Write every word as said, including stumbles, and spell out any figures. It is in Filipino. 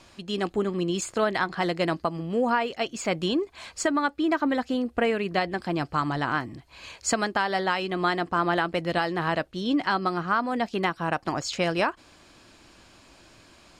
Pidi ng punong ministro na ang halaga ng pamumuhay ay isa din sa mga pinakamalaking prioridad ng kanyang pamahalaan. Samantala, layo naman ng pamahalaang federal na harapin ang mga hamon na kinakaharap ng Australia